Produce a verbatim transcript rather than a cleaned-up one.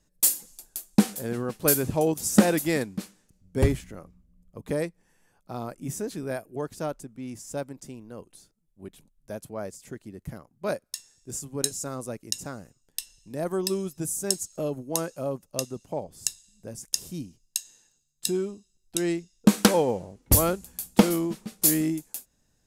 And then we're going to play the whole set again, bass drum, okay? Uh, essentially, that works out to be seventeen notes, which that's why it's tricky to count. But this is what it sounds like in time. Never lose the sense of one of, of the pulse. That's key. Two, three, four. One, two, three,